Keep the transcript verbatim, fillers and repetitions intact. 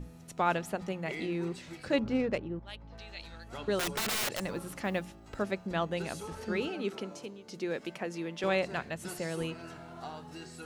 spot of something that you could do, that you like to do, that you were really good at, and it was this kind of perfect melding of the three, and you've continued to do it because you enjoy it, not necessarily